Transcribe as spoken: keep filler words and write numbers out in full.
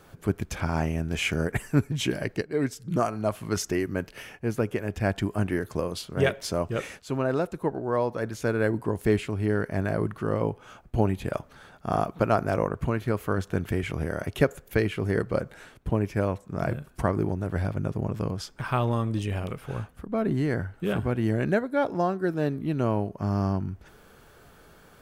Put the tie and the shirt and the jacket. It was not enough of a statement. It was like getting a tattoo under your clothes, right? Yep. So, yep. so when I left the corporate world, I decided I would grow facial hair and I would grow a ponytail, uh, but not in that order. Ponytail first, then facial hair. I kept the facial hair, but ponytail, I yeah. probably will never have another one of those. How long did you have it for? For about a year. Yeah. For about a year. And it never got longer than, you know, um,